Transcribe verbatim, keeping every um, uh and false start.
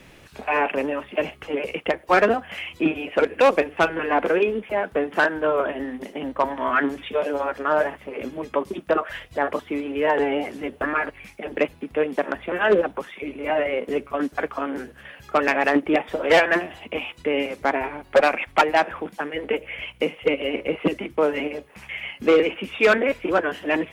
a renegociar este, este acuerdo y sobre todo pensando en la provincia, pensando en, en como anunció el gobernador hace muy poquito, la posibilidad de, de tomar empréstito internacional, la posibilidad de, de contar con, con la garantía soberana este, para, para respaldar justamente ese, ese tipo de, de decisiones y bueno, la